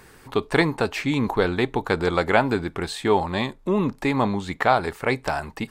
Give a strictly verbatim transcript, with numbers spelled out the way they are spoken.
trentacinque all'epoca della Grande Depressione, un tema musicale fra i tanti